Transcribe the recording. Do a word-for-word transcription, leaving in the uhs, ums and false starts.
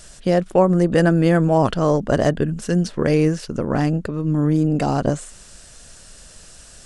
He had formerly been a mere mortal, but had been since raised to the rank of a marine goddess.